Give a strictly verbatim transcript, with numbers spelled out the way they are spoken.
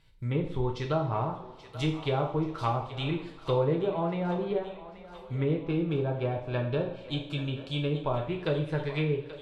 मैं सोचदा हा जे क्या कोई खास डील तौले गै आने आह्ली ऐ। मैं ते मेरा गैस सिलैंडर इक निक्की नेही पार्टी करी सकगे।